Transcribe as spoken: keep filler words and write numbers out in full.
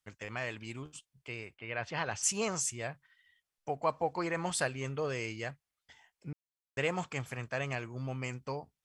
el tema del virus, que, que gracias a la ciencia, poco a poco iremos saliendo de ella. Tendremos que enfrentar en algún momento